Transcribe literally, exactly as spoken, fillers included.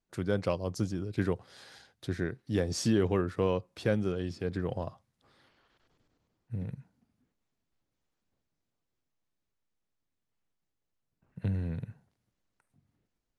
逐渐找到自己的这种就是演戏或者说片子的一些这种啊，嗯嗯。